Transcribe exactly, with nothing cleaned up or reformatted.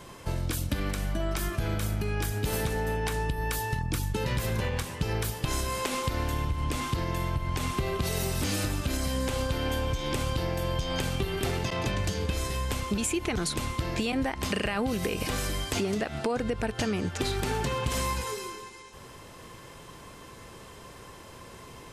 Visítenos, tienda Raúl Vega, tienda por departamentos.